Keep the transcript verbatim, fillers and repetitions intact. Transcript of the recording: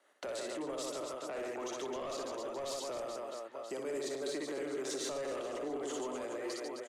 Tai junasta äiti voisi tulla asemalle vastaan ja menisimme sitten yhdessä sairaalan ruumishuoneen